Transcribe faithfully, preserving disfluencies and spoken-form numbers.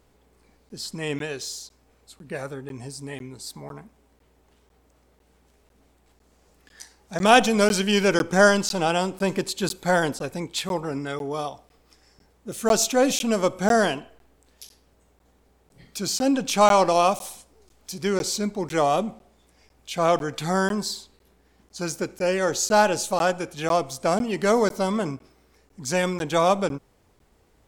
this name is, as we're gathered in his name this morning. I imagine those of you that are parents, and I don't think it's just parents, I think children know well, the frustration of a parent to send a child off to do a simple job. Child returns, says that they are satisfied that the job's done. You go with them and examine the job, and